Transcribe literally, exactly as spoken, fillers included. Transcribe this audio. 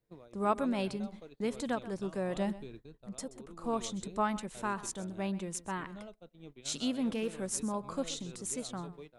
The robber maiden lifted up little Gerda and took the precaution to bind her fast on the reindeer's back. She even gave her a small cushion to sit on.